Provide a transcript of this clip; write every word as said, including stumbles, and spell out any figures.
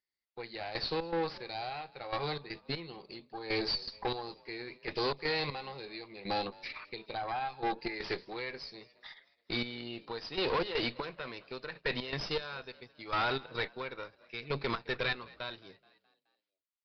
Pues ya eso será trabajo del destino y pues como que, que todo quede en manos de Dios, mi hermano. Que el trabajo, que se esfuerce. Y pues sí, oye, y cuéntame, ¿qué otra experiencia de festival recuerdas? ¿Qué es lo que más te trae nostalgia?